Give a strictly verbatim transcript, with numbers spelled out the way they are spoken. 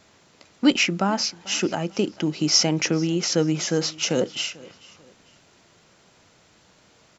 which bus should I take to His Sanctuary Services Church